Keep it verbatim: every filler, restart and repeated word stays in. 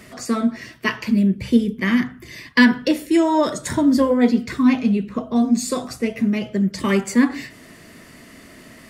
on that can impede that. Um, if your tom's already tight and you put on socks, they can make them tighter.